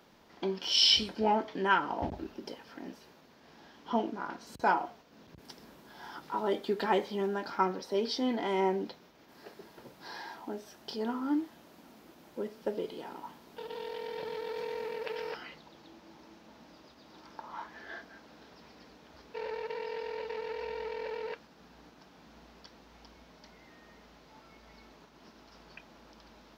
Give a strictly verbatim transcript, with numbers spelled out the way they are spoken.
And she won't know the difference. Hope not. So, I'll let you guys hear in the conversation, and let's get on with the video.